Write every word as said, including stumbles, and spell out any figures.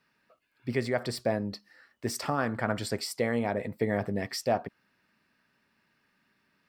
because you have to spend this time kind of just like staring at it and figuring out the next step.